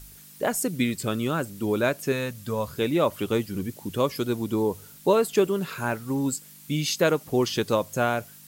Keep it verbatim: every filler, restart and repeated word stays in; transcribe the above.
دست بریتانیا از دولت داخلی آفریقای جنوبی کوتاه شده بود و باعث شد اون هر روز بیشتر و پرشتابتر